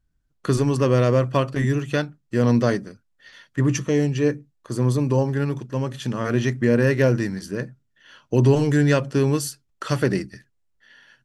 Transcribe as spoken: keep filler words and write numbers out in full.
Kızımızla beraber parkta yürürken yanındaydı. Bir buçuk ay önce kızımızın doğum gününü kutlamak için ailecek bir araya geldiğimizde o doğum günü yaptığımız kafedeydi.